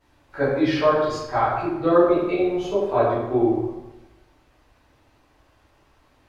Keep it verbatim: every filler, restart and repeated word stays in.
e shorts caqui dorme em um sofá de couro.